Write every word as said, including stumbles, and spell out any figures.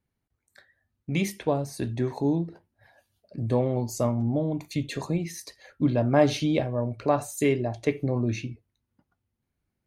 L'histoire se déroule dans un monde futuriste où la magie a remplacé la technologie.